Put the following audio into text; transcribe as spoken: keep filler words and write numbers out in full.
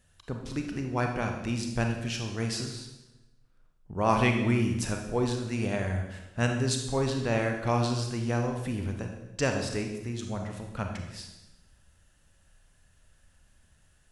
completely wiped out these beneficial races? Rotting weeds have poisoned the air, and this poisoned air causes the yellow fever that devastates these wonderful countries.